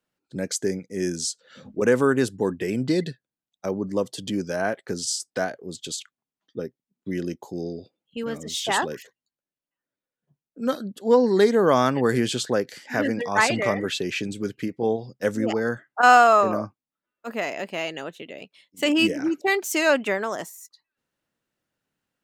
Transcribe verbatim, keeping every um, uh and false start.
The next thing is whatever it is Bourdain did. I would love to do that because that was just like really cool. He was you know, a was chef. Just like, no, well, later on, where he was just like having awesome writer. conversations with people everywhere. Yeah. Oh, you know? okay, okay, I know what you're doing. So he yeah. he turned pseudo journalist.